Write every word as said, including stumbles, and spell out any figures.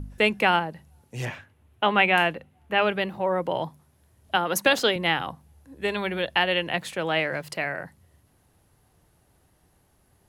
Thank God. Yeah. Oh my God, that would have been horrible, um, especially now. Then it would have added an extra layer of terror.